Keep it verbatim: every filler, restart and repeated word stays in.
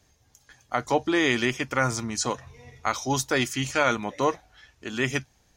Acople el eje transmisor, ajusta y fija al motor el eje